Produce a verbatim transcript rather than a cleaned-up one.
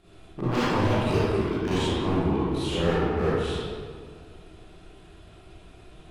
The medical haptic for the disapproval of the starter burst.